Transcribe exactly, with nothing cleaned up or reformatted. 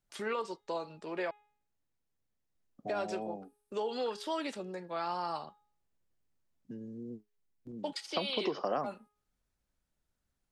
불러줬던 노래야. 그래가지고 어, 너무 추억이 돋는 거야. 음, 음, 혹시, 삼포도 사랑? 약간